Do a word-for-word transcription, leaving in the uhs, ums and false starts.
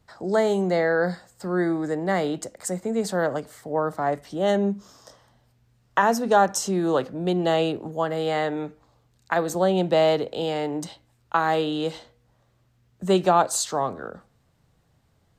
laying there through the night, because I think they started at like four or five p.m. As we got to like midnight, one a.m., I was laying in bed and I, they got stronger.